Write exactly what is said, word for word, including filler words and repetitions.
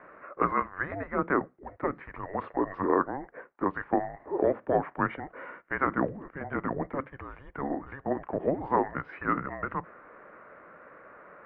Also weniger der Untertitel, muss man sagen, da Sie vom Aufbau sprechen, weder der, weniger der Untertitel Liebe, Liebe und Gehorsam ist hier im Mittelpunkt.